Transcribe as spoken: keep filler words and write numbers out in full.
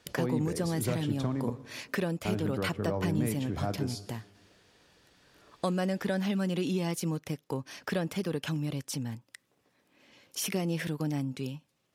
가고 무정한 사람이었고 그런 태도로 답답한 인생을 버텨냈다. 엄마는 그런 할머니를 이해하지 못했고 그런 태도를 경멸했지만 시간이 흐르고 난 뒤